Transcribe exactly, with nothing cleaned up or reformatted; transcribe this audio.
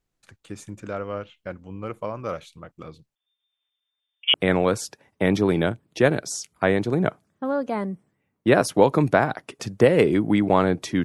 kesintiler var. Yani bunları falan da araştırmak lazım. Analyst Angelina Jennis. Hi, Angelina. Hello again. Yes, welcome back. Today we wanted to